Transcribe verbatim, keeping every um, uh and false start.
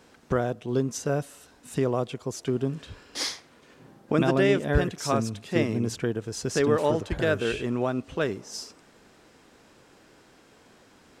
Brad Linseth, theological student. When Melanie the day of Erickson, Pentecost came, the administrative assistant they were all the together parish. In one place.